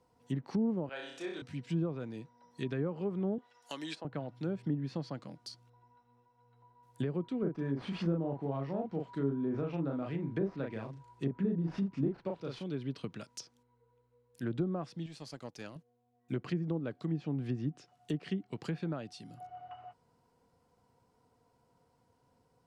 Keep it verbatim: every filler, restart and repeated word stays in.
Il couve en réalité depuis plusieurs années. Et d'ailleurs, revenons en mille huit cent quarante-neuf mille huit cent cinquante. Les retours étaient suffisamment encourageants pour que les agents de la marine baissent la garde et plébiscitent l'exportation des huîtres plates. Le deux mars mille huit cent cinquante et un, le président de la commission de visite écrit au préfet maritime.